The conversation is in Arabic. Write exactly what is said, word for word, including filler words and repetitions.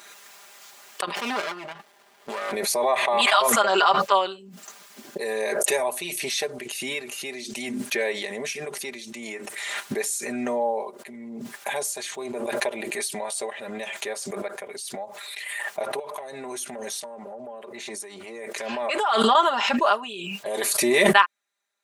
طب حلو قوي ده. يعني بصراحة مين اصلا الابطال؟ بتعرفي في شاب كثير كثير جديد جاي، يعني مش انه كثير جديد بس انه هسه شوي بتذكر لك اسمه هسه واحنا بنحكي هسه بتذكر اسمه، اتوقع انه اسمه عصام عمر اشي زي هيك. ما ايه ده؟ الله، انا بحبه قوي. عرفتيه؟